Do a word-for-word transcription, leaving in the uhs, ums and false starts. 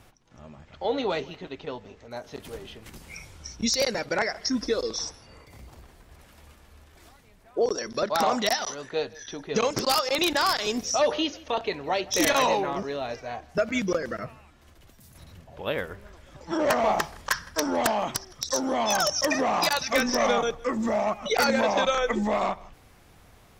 Oh my god. Only way he could have killed me in that situation. You saying that, but I got two kills. Whoa there, bud. Wow, calm down. Real good. Two kills. Don't pull out any nines. Oh, he's fucking right there. Yo. I did not realize that. That'd be Blair, bro. Blair? Arrgh. Arrgh. Arrgh. Arrgh. Yeah, I got shit on. Yeah, I got shit on.